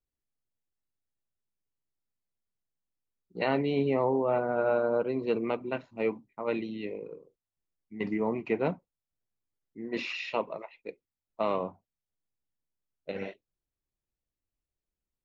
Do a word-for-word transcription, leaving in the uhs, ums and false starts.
يعني هو رينج المبلغ هيبقى حوالي مليون كده. مش هبقى محتاج. اه. آه،